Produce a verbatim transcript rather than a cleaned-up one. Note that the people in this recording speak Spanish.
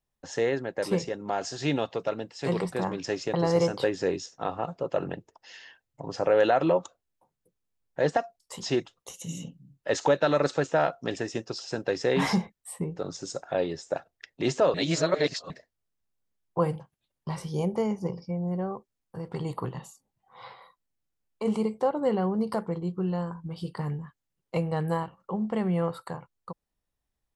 C es meterle Sí, cien más. Sí, no, totalmente el que seguro que es mil está a la seiscientos sesenta derecha. y seis Ajá, totalmente. Vamos a revelarlo. Ahí está. Sí, Sí, sí, sí, sí. escueta la respuesta, mil seiscientos sesenta y seis. Sí. Entonces, ahí está. ¿Listo? Ahí está lo que hizo. Bueno, la siguiente es del género de películas. El director de la única película mexicana en ganar un premio Oscar